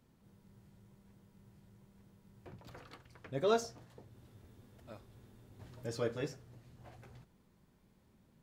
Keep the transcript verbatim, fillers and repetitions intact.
Nicholas? Oh. This way, please.